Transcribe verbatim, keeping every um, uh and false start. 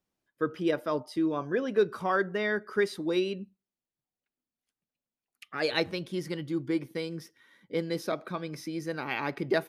for P F L two. Um, really good card there. Chris Wade. I, I think he's going to do big things in this upcoming season. I, I could definitely